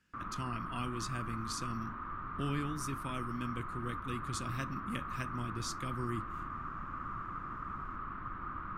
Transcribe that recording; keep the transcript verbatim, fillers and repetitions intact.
Time I was having some oils, if I remember correctly, because I hadn't yet had my discovery